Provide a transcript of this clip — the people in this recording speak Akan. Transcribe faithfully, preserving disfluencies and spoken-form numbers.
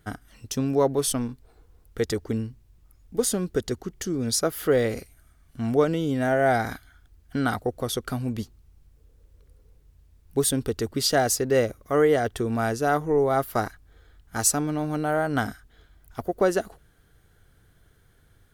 Ntumboa bosom Pɛtɛkun. Bosom Pɛtɛkun tuu nsa frɛɛ mboa no nyinaa a na akokɔ so ka ho bi. Bosom Pɛtɛkun hyɛ ase dɛ ɔreyɛ atomuadze ahorow afa asɛm no ho nara na akokɔ dze